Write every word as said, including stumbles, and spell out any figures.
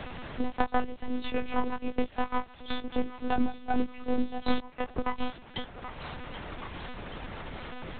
La parole est à Monsieur Jean-Marie Bessara, pour soutenir l'amendement numéro neuf cent quatre-vingt-six.